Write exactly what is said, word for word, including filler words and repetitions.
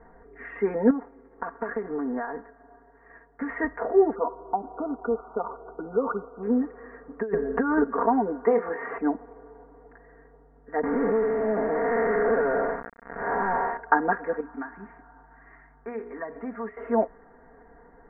chez nous, à Paray-le-Monial, que se trouve en quelque sorte l'origine de deux grandes dévotions, la dévotion à Marguerite Marie et la dévotion